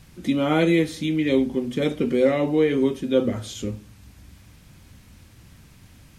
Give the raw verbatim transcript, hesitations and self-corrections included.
L'ultima aria è simile a un concerto per oboe e voce da basso.